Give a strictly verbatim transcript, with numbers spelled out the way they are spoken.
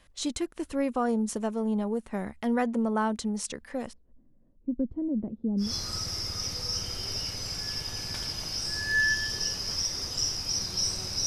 She took the three volumes of Evelina with her and read them aloud to Mister Crisp, who pretended that he had...